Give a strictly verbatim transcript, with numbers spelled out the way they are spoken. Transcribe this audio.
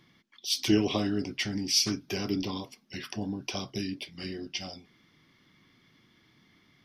Still hired attorney Sid Davidoff, a former top aide to Mayor John.